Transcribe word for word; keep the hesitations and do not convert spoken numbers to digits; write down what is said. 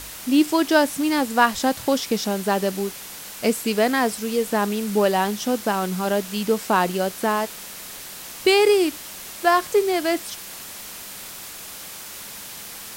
لیف و جاسمین از وحشت خشکشان زده بود. استیون از روی زمین بلند شد و آنها را دید و فریاد زد: برید! وقتی نوشت